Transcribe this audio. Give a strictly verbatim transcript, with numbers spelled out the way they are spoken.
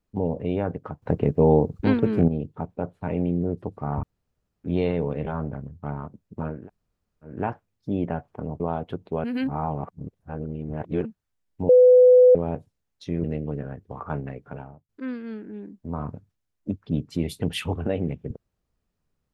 もう エーアール で買ったけど、その時うんうん。に買ったタイミングとか、家を選んだのが、まあ、ラッキーだったのは、ちょっとは、うんうん。ああは、あの、みんな、よもうはじゅうねんごじゃないとわかんないから、うんうんうん。まあ、一喜一憂してもしょうがないんだけど、